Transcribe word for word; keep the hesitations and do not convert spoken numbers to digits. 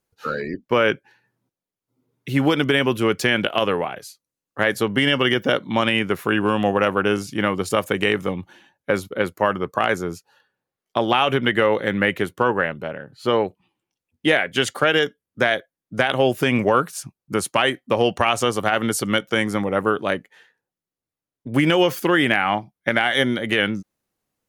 right? But he wouldn't have been able to attend otherwise, right? So being able to get that money, the free room or whatever it is, you know, the stuff they gave them as as part of the prizes, allowed him to go and make his program better. So yeah, just credit that that whole thing worked despite the whole process of having to submit things and whatever. Like, we know of three now, and I and again,